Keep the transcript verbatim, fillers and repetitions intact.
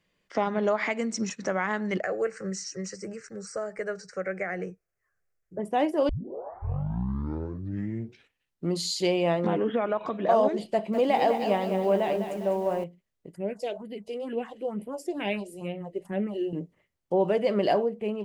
فاهمة؟ اللي هو حاجة انت مش متابعاها من الأول، فمش مش هتيجي في نصها كده وتتفرجي عليه. بس عايزه اقول يعني مش يعني ملوش علاقة اه بالأول. مش تكمله قوي يعني. هو لا، انت لو اتفرجتي على الجزء التاني لوحده منفصل عايز يعني هتفهمي ال... هو بادئ من الاول تاني